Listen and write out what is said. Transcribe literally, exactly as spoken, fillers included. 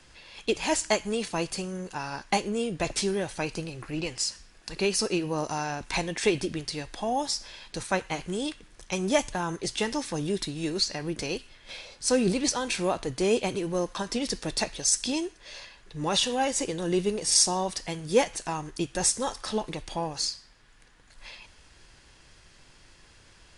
It has acne fighting, uh, acne bacteria fighting ingredients. Okay, so it will uh, penetrate deep into your pores to fight acne, and yet um, it's gentle for you to use every day. So you leave this on throughout the day, and it will continue to protect your skin, to moisturize it, you know, leaving it soft, and yet um, it does not clog your pores.